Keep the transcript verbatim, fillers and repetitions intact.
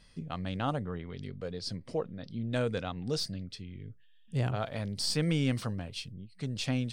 I may not agree with you, but it's important that you know that I'm listening to you. Yeah. Uh, and send me information. You can change